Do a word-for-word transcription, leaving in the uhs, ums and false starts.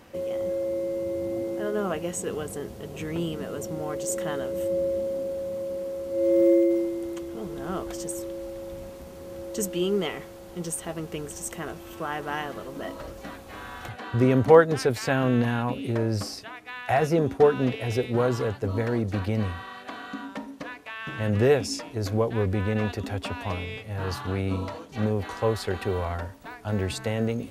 again. I don't know, I guess it wasn't a dream, it was more just kind of, I don't know, it's just, just being there and just having things just kind of fly by a little bit. The importance of sound now is as important as it was at the very beginning. And this is what we're beginning to touch upon as we move closer to our understanding